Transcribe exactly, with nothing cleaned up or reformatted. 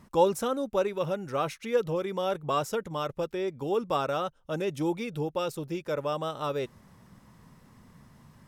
કોલસાનું પરિવહન રાષ્ટ્રીય ધોરીમાર્ગ બાસઠ મારફતે ગોલપારા અને જોગીઘોપા સુધી કરવામાં આવે